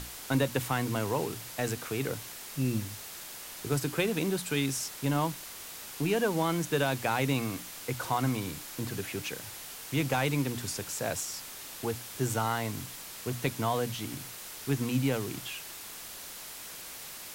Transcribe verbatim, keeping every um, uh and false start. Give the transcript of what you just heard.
And that defined my role as a creator. Mm. Because the creative industries, you know, we are the ones that are guiding economy into the future. We are guiding them to success with design, with technology, with media reach.